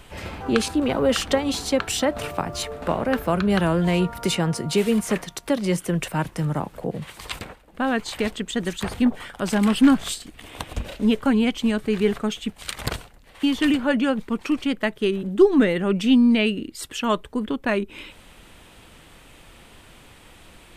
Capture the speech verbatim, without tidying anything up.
Jeśli miały szczęście przetrwać po reformie rolnej w tysiąc dziewięćset czterdziestym czwartym roku. Pałac świadczy przede wszystkim o zamożności, niekoniecznie o tej wielkości. Jeżeli chodzi o poczucie takiej dumy rodzinnej z przodków, tutaj